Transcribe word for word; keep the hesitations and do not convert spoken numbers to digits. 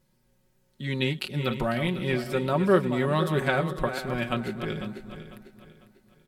unique in the brain is the number of neurons we have, approximately one hundred billion.